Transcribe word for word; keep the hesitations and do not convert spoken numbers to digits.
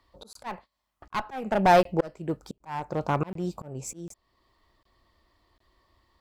memutuskan apa yang terbaik buat hidup kita, terutama di kondisi